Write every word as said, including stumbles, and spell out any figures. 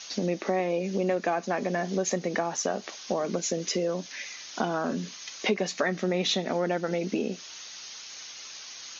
when we pray, we know God's not going to listen to gossip or listen to um, pick us for information or whatever it may be.